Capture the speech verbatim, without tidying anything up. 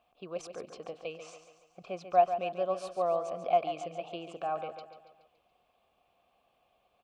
he whispered to the face, and his breath made little swirls and eddies in the haze about it.